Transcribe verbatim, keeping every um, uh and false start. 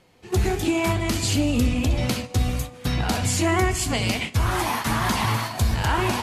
Touch me.